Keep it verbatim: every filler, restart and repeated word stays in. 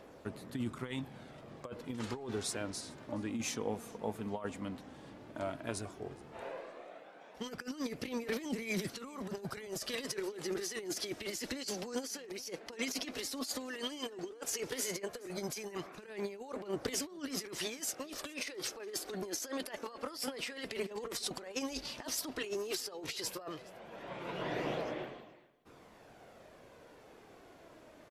to Ukraine, but in a broader sense on the issue of, of enlargement uh, as a whole. Накануне премьер Венгрии Виктор Орбан и украинский лидер Владимир Зеленский пересеклись в Буэнос-Айресе. Политики присутствовали на инаугурации президента Аргентины. Ранее Орбан призвал лидеров ЕС не включать в повестку дня саммита вопрос о начале переговоров с Украиной о вступлении в сообщество.